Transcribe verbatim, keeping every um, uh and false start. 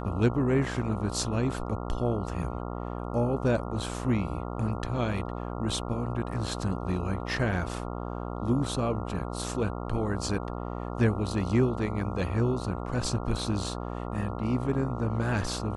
The liberation of its life appalled him. All that was free, untied, responded instantly like chaff. Loose objects fled towards it. There was a yielding in the hills and precipices, and even in the mass of